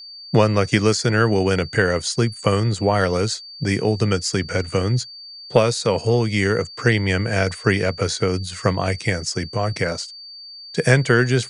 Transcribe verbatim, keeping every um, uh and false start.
One lucky listener will win a pair of Sleep Phones Wireless, the ultimate sleep headphones, plus a whole year of premium ad-free episodes from I Can't Sleep podcast. To enter, just